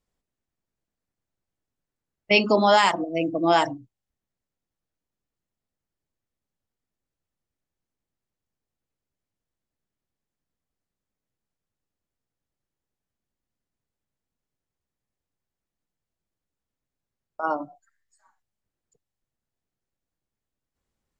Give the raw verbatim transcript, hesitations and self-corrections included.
De incomodarlo, de incomodarlo. Wow.